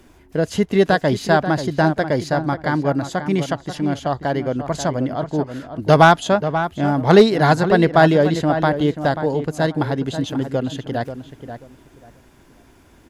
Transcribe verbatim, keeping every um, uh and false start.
र क्षेत्रीयताका हिसाबमा सिद्धान्तका हिसाबमा काम गर्न सकिने शक्तिसँग सहकार्य गर्नुपर्छ भन्ने अर्को दबाब छ। भलै राजपा नेपालले अहिलेसम्म पार्टी एकताको औपचारिक महाधिवेशन समेत गर्न सकिरहेको